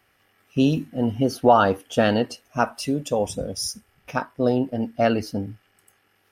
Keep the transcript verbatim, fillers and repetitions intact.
He and his wife Janet have two daughters, Kathleen and Alison.